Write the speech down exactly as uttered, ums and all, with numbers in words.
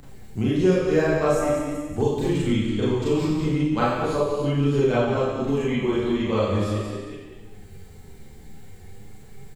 Medium air classic বত্রিশ bit এবং চৌষট্টি বিট মাইক্রোসফট উইন্ডোজের ব্যবহার উপযোগী করে তৈরি করা হয়েছে।